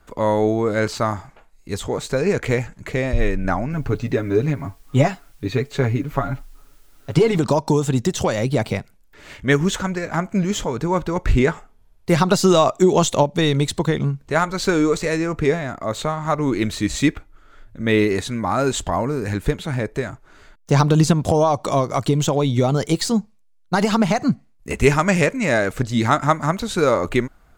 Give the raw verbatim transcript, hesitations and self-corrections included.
Og altså, jeg tror stadig, jeg kan, kan navnene på de der medlemmer. Ja. Hvis jeg ikke tager helt fejl. Ja, det er alligevel godt gået, fordi det tror jeg ikke, jeg kan. Men jeg husker ham, der, ham den lyshårede, det var, det var Per. Det er ham, der sidder øverst op ved mixpokalen? Det er ham, der sidder øverst, ja, det var Per, ja. Og så har du M C Zip med sådan meget spraglet halvfemser-hat der. Det er ham, der ligesom prøver at, at, at gemme sig over i hjørnet af X'et? Nej, det er ham med hatten. Ja, det er ham med hatten, ja, fordi ham, ham, ham der sidder og gemmer